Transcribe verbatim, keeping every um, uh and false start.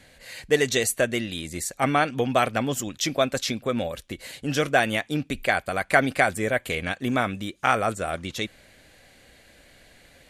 Delle gesta dell'ISIS. Amman bombarda Mosul, cinquantacinque morti. In Giordania impiccata la kamikaze irachena, l'imam di Al-Azhar dice